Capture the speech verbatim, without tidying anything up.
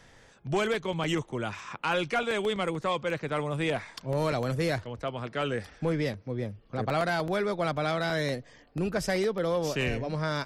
Vuelve con mayúsculas. Alcalde de Güímar, Gustavo Pérez, ¿qué tal? Buenos días. Hola, buenos días. ¿Cómo estamos, alcalde? Muy bien, muy bien. Con la palabra vuelve, con la palabra de nunca se ha ido, pero sí. eh, vamos a,